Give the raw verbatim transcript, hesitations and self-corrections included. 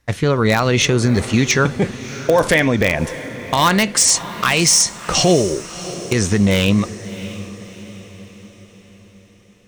I feel reality shows in the future. Or family band. Onyx Ice Cold is the name